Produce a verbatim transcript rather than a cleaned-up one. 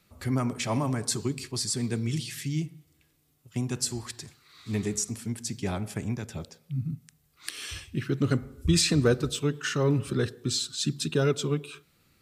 Können wir, schauen wir mal zurück, was sich so in der Milchvieh-Rinderzucht in den letzten fünfzig Jahren verändert hat. Ich würde noch ein bisschen weiter zurückschauen, vielleicht bis siebzig Jahre zurück.